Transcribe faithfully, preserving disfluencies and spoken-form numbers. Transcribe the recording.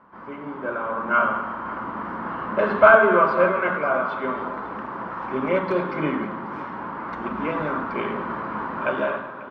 Fin de la jornada. Es válido hacer una aclaración. Quien esto escribe y tiene que haya